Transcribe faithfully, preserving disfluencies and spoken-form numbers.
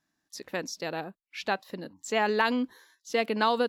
Sequenz, der da stattfindet. Sehr lang, sehr genau wird